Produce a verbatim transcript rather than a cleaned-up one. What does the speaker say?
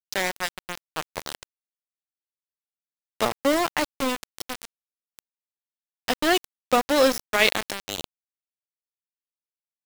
Bumble, I think, I feel like Bumble is right underneath.